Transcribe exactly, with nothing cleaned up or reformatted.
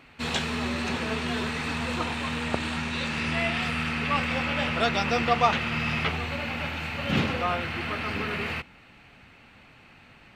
Ada ganteng berapa?